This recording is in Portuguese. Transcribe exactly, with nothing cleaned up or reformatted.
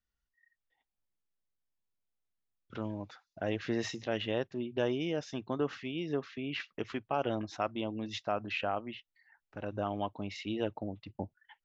Pronto. Aí eu fiz esse trajeto e daí, assim, quando eu fiz, eu fiz, eu fui parando, sabe, em alguns estados chaves para dar uma conhecida, como tipo